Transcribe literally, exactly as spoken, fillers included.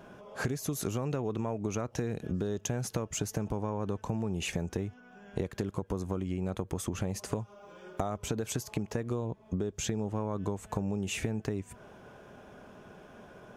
Chrystus żądał od Małgorzaty, by często przystępowała do Komunii Świętej, jak tylko pozwoli jej na to posłuszeństwo, a przede wszystkim tego, by przyjmowała Go w Komunii Świętej w